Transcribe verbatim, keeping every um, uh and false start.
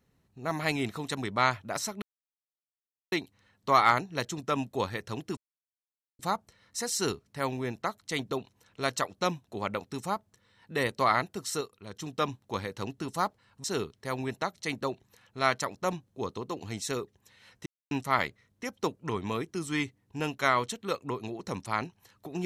Năm hai nghìn không trăm mười ba đã xác định tòa án là trung tâm của hệ thống tư pháp, xét xử theo nguyên tắc tranh tụng là trọng tâm của hoạt động tư pháp. Để tòa án thực sự là trung tâm của hệ thống tư pháp, xét xử theo nguyên tắc tranh tụng là trọng tâm của tố tụng hình sự, thì phải tiếp tục đổi mới tư duy, nâng cao chất lượng đội ngũ thẩm phán cũng như